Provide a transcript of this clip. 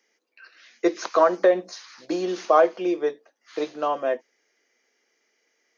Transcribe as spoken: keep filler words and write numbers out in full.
Its contents deal partly with trigonometry.